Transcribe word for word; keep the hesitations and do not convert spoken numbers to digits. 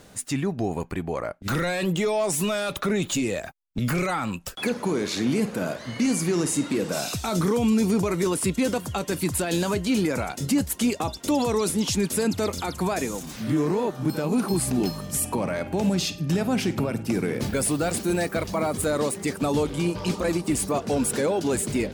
любого прибора. Грандиозное открытие! Грант. Какое же лето без велосипеда? Огромный выбор велосипедов от официального дилера. Детский оптово-розничный центр «Аквариум». Бюро бытовых услуг. Скорая помощь для вашей квартиры. Государственная корпорация Ростехнологии и правительство Омской области